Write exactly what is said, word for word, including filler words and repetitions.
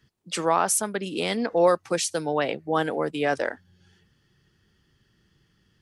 draw somebody in or push them away, one or the other.